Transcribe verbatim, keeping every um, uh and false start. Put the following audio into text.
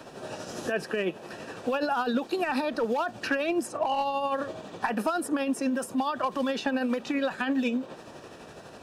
That's great. Well, uh, looking ahead, what trends or advancements in the smart automation and material handling